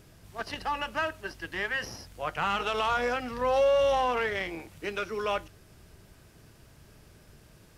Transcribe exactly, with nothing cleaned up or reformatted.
What's it all about, Mister Davis? What are the lions roaring in the zoological?